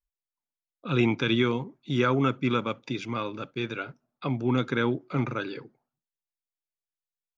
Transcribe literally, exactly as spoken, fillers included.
A l'interior hi ha una pila baptismal de pedra amb una creu en relleu.